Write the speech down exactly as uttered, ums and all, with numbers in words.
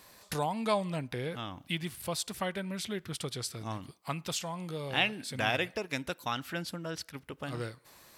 Strong గా ఉందంటే ఇది ఫస్ట్ ఫైవ్ టెన్ మినిట్స్ లో ఈ ట్విస్ట్ వచ్చేస్తుంది. అంత స్ట్రాంగ్. అండ్ డైరెక్టర్ కి ఎంత కాన్ఫిడెన్స్ ఉండాలి స్క్రిప్ట్ పైన.